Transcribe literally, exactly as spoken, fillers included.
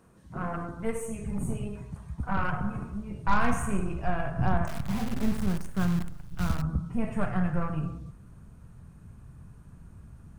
Um, this you can see, uh, you, you, I see a uh, uh, heavy influence from um, Pietro Annigoni.